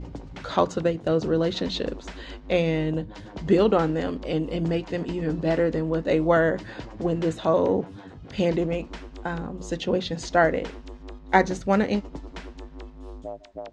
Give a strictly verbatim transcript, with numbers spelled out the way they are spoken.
cultivate those relationships and build on them and, and make them even better than what they were when this whole pandemic um, situation started. I just want to